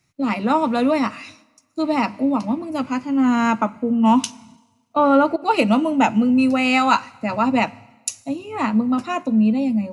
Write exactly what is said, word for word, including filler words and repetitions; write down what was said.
หลายรอบแล้วด้วยอะ คือแบบกูหวังว่ามึงจะพัฒนาปรับปรุงเนาะ เออ แล้วกูก็เห็นว่ามึงแบบมึงมีแววอะ แต่ว่าแบบ ไอ้เหี้ย มึงมาพลาดตรงนี้ได้ยังไง